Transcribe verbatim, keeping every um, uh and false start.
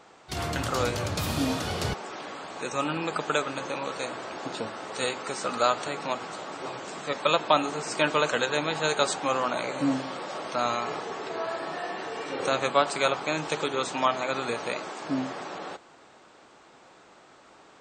inter होएगा ते दोनों में कपड़े बनने थे वो थे अच्छा ते एक सरदार था एक फिर पहला पांच सेकंड पहले खड़े थे मैं शायद कस्टमर होना है ता ता फिर बाद च गल कहने ते को जो सामान है तो देते